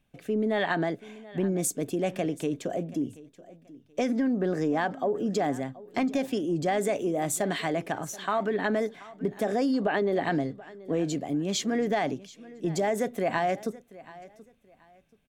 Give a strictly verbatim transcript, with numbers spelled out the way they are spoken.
يكفي من العمل بالنسبة لك لكي تؤدي. إذن بالغياب أو إجازة. أنت في إجازة إذا سمح لك أصحاب العمل بالتغيب عن العمل، ويجب أن يشمل ذلك إجازة رعاية